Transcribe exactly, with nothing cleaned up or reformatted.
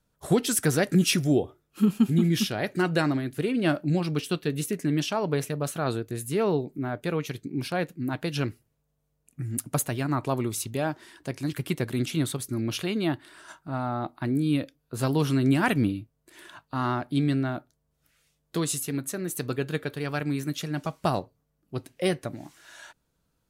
Хочется сказать ничего. Не мешает на данный момент времени. Может быть, что-то действительно мешало бы, если я бы сразу это сделал. В первую очередь мешает, опять же, постоянно отлавливаю себя, так или иначе, какие-то ограничения собственного мышления, они заложены не армией, а именно той системой ценностей, благодаря которой я в армию изначально попал. Вот этому.